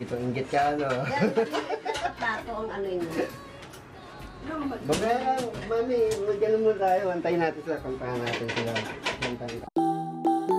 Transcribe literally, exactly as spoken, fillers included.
Ito, inggit ka, ano? Plato ang ano yun. Bagay lang, mami, magano mo tayo. Antayin natin sila, kantahan natin sila. Kantahan.